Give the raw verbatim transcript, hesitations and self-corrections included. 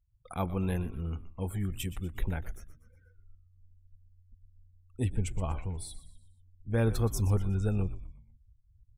Abonnenten auf YouTube geknackt. Ich bin sprachlos. Werde trotzdem heute eine Sendung